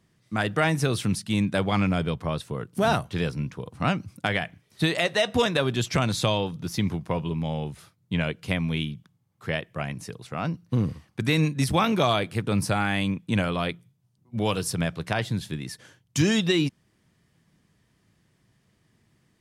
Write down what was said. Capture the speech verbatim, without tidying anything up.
made brain cells from skin. They won a Nobel Prize for it. Wow. twenty twelve, right? Okay. So at that point, they were just trying to solve the simple problem of, you know, can we create brain cells, right? Mm. But then this one guy kept on saying, you know, like, what are some applications for this? Do these